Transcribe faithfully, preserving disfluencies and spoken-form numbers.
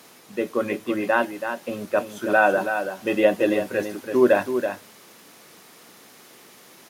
de conectividad encapsulada mediante la infraestructura